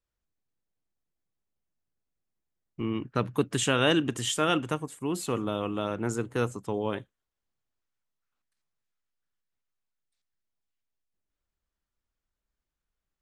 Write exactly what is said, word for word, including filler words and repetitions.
مم. طب كنت شغال بتشتغل بتاخد فلوس ولا ولا نازل كده تطوعي؟